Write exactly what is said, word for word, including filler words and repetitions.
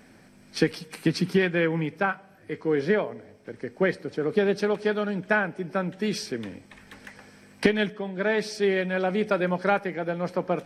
che ci chiede unità e coesione, perché questo ce lo chiede, ce lo chiedono in tanti, in tantissimi, che nel congressi e nella vita democratica del nostro partito